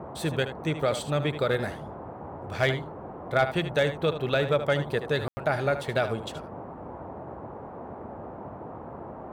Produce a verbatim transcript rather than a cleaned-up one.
ସେ ବ୍ୟକ୍ତି ପ୍ରଶ୍ନ ବି କରେ ନାହିଁ, ଭାଇ, ଟ୍ରାଫିକ୍ ଦାୟିତ୍ୱ ତୁଲାଇବା ପାଇଁ କେତେ ଘଣ୍ଟା ହେଲା ଛିଡ଼ା ହୋଇଛ?